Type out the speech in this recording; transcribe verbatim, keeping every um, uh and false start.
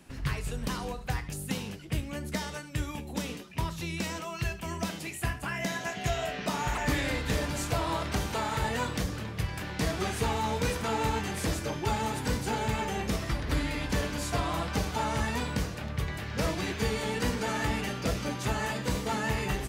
Eisenhower vaccine, England's got a new queen, Marciano Liberace, satire and a goodbye. We didn't start the fire, it was always burning since the world's been turning. We didn't start the fire, no we didn't light it, but we tried to fight it.